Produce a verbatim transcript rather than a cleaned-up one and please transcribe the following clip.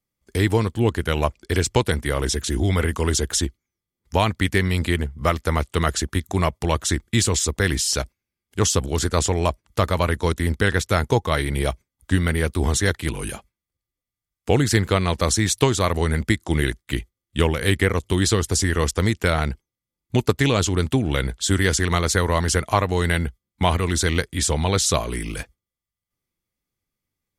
ei voinut luokitella edes potentiaaliseksi huumerikolliseksi, vaan pitemminkin välttämättömäksi pikkunappulaksi isossa pelissä, jossa vuositasolla takavarikoitiin pelkästään kokaiinia kymmeniä tuhansia kiloja. Poliisin kannalta siis toisarvoinen pikkunilkki, jolle ei kerrottu isoista siirroista mitään, mutta tilaisuuden tullen syrjäsilmällä seuraamisen arvoinen mahdolliselle isommalle saaliille.